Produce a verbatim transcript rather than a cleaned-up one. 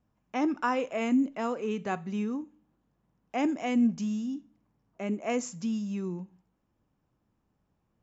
M I N L A W, M N D, and S D U.